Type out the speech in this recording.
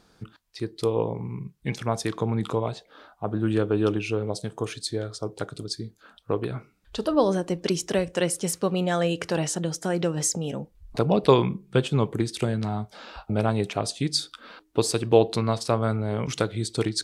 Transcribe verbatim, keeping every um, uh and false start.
tieto informácie komunikovať, aby ľudia vedeli, že vlastne v Košiciach sa takéto veci robia. Čo to bolo za tie prístroje, ktoré ste spomínali, ktoré sa dostali do vesmíru? Tak bolo to väčšinou prístroje na meranie častíc. V podstate bolo to nastavené už tak historicky